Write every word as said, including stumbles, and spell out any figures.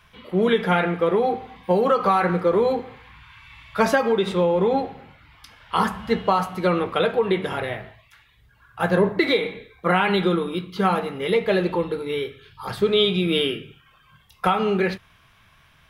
ಕೂಲಿ ಕಾರ್ಮಿಕರು, ಪೌರ ಕಾರ್ಮಿಕರು, ಕಸಗುಡಿಸುವವರು ಆಸ್ತಿ ಪಾಸ್ತಿಗಳನ್ನು ಕಳೆಕೊಂಡಿದ್ದಾರೆ. ಅದರೊಟ್ಟಿಗೆ ಪ್ರಾಣಿಗಳು ಇತ್ಯಾದಿ ನೆಲೆ ಕಳೆದುಕೊಂಡಿವೆ, ಹಸುನೀಗಿವೆ. ಕಾಂಗ್ರೆಸ್